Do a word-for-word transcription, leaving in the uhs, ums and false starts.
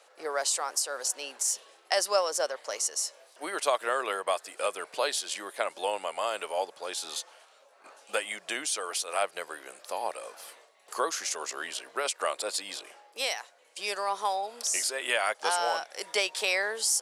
your restaurant service needs, as well as other places. We were talking earlier about the other places. You were kind of blowing my mind of all the places that you do service that I've never even thought of. Grocery stores are easy. Restaurants, that's easy. Yeah. Funeral homes. Exactly. Yeah, that's uh, one. Daycares.